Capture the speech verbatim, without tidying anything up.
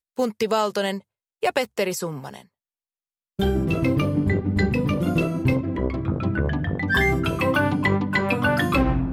Puntti Valtonen ja Petteri Summanen.